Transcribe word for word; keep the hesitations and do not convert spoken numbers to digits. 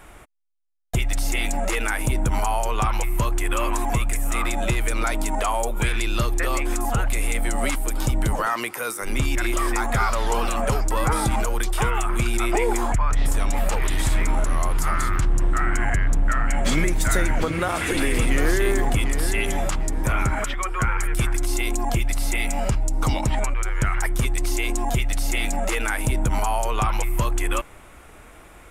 Hit the chick, then I hit the mall, I'ma fuck it up. Nigga city living like your dog really looked up. Smoking heavy reefer, keep it around me cause I need it. I got her rolling dope up, she know to keep it weeded. See, I'ma fuck with this shit all time. Mixtape Monopoly, yeah. Get the chick, what you gonna do? Get the chick, get the chick. Come on, I get the chick, get the chick, then I hit the mall, I'ma fuck it up.